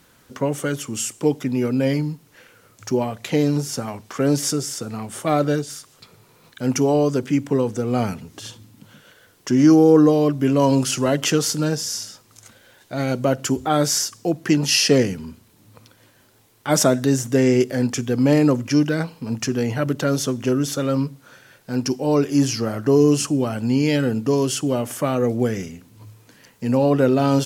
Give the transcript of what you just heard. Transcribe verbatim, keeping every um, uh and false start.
prophets who spoke in your name to our kings, our princes, and our fathers, and to all the people of the land. To you, O Lord, belongs righteousness, uh, but to us open shame. As at this day, and to the men of Judah, and to the inhabitants of Jerusalem, and to all Israel, those who are near and those who are far away, in all the lands